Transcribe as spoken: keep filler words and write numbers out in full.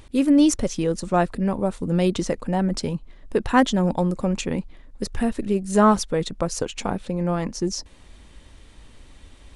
Even these petty ills of life could not ruffle the Major's equanimity, but Paganel, on the contrary, was perfectly exasperated by such trifling annoyances.